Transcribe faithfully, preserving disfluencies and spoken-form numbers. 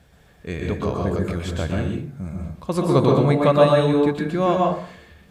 えー、どっかお出かけをしたり、うん、家族がどこも行かないよっていう時は